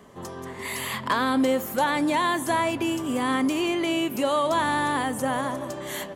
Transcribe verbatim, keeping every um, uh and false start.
Amefanya zaidi ya nilivyowaza.